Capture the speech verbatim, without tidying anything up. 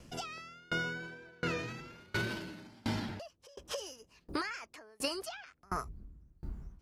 まあ当然じゃ。